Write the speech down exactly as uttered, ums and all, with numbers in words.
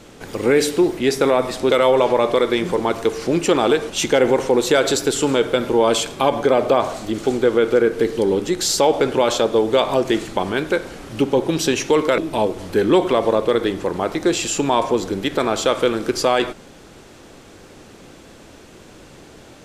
Restul este la dispoziția au laboratoare de informatică funcționale și care vor folosi aceste sume pentru a-și upgrada din punct de vedere tehnologic sau pentru a-și adăuga alte echipamente, după cum sunt școli care au deloc laboratoare de informatică și suma a fost gândită în așa fel încât să ai